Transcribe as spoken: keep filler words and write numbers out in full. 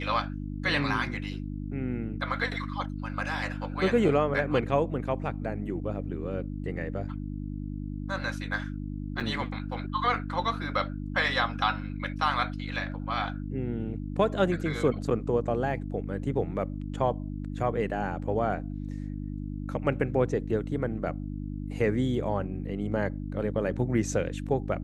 แล้วอ่ะก็ยังล้างอยู่ดีแต่มันก็อยู่รอดของมันมาได้นะผมก็มันก็อยู่รอดมาได้เหมือนเขาเหมือนเขาผลักดันอยู่ป่ะครับหรือว่ายังไงป่ะนั่นน่ะสินะอันนี้ผมผมเขาก็เขาก็คือแบบพยายามดันเหมือนสร้างลัทธิแหละผมว่าอืมเพราะเอาจริงๆส่วนส่วนตัวตอนแรกผมที่ผมแบบชอบชอบเอดาเพราะว่ามันเป็นโปรเจกต์เดียวที่มันแบบ heavy on ไอ้นี้มากเขาเรียกว่าอะไรพวก research พวกแบบ